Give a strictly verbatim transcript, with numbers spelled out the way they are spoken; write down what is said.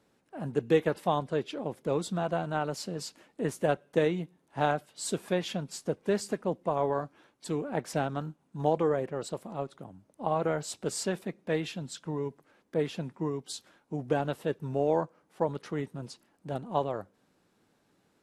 And the big advantage of those meta-analyses is that they have sufficient statistical power to examine moderators of outcome. Are there specific patients group, patient groups who benefit more from a treatment than other?